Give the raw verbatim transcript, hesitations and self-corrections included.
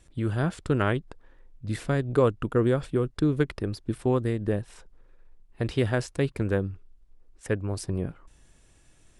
You have tonight defied God to carry off your two victims before their death, and he has taken them, said Monseigneur.